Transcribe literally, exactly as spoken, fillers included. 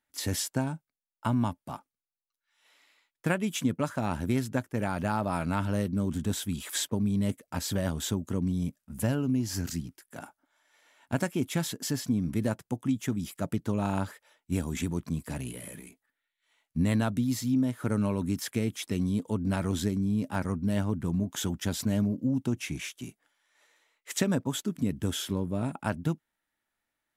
Cesta a mapa. Tradičně plachá hvězda, která dává nahlédnout do svých vzpomínek a svého soukromí velmi zřídka. A tak je čas se s ním vydat po klíčových kapitolách jeho životní kariéry. Nenabízíme chronologické čtení od narození a rodného domu k současnému útočišti. Chceme postupně doslova a do